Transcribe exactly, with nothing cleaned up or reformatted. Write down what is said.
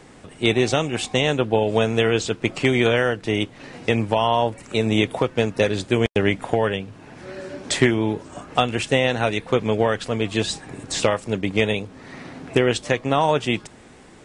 It is understandable when there is a peculiarity involved in the equipment that is doing the recording. To understand how the equipment works, let me just start from the beginning. There is technology